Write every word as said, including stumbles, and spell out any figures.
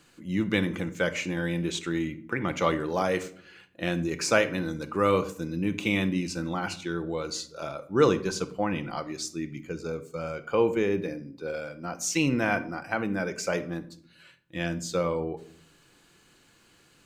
You've been in confectionery industry pretty much all your life, and the excitement and the growth and the new candies. And last year was uh, really disappointing, obviously, because of uh, COVID and uh, not seeing that, not having that excitement. And so